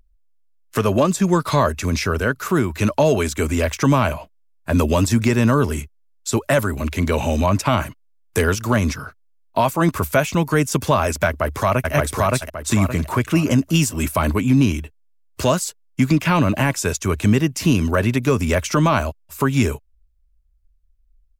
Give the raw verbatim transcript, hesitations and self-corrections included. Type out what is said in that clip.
For the ones who work hard to ensure their crew can always go the extra mile, and the ones who get in early so everyone can go home on time, there's Grainger, offering professional-grade supplies backed by product experts, product, by so product, you can quickly and easily find what you need. Plus, you can count on access to a committed team ready to go the extra mile for you.